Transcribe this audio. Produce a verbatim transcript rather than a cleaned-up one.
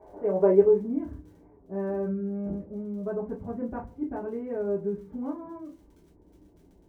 Et on va y revenir. Euh, on va dans cette troisième partie parler euh, de soins